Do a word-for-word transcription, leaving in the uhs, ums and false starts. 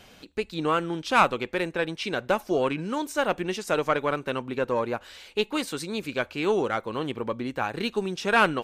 Pechino ha annunciato che per entrare in Cina da fuori non sarà più necessario fare quarantena obbligatoria, e questo significa che ora, con ogni probabilità, ricominceranno